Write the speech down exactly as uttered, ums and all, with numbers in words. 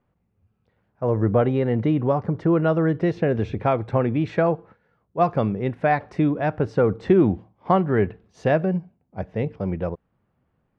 Hello, everybody, and indeed, welcome to another edition of the Chicago Tony V Show. Welcome, in fact, to episode two hundred seven, I think. Let me double.